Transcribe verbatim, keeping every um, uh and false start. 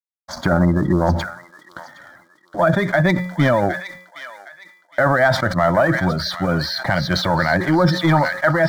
journey that you're on? Well, I think I think you know every aspect of my life was was kind of disorganized. It was you know every